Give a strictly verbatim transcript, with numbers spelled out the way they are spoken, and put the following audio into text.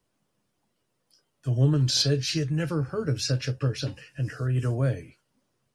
The woman said she had never heard of such a person and hurried away.